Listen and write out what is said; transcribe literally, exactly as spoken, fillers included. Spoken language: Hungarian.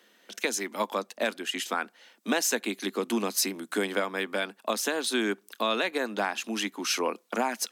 Kezébe akadt Erdős István Messzekéklik a Duna című könyve, amelyben a szerző a legendás muzsikusról, Rácz